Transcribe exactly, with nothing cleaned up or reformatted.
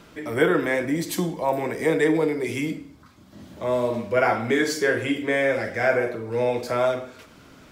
Litter, man, these two um, on the end, they went in the heat. Um, but I missed their heat, man. I got it at the wrong time.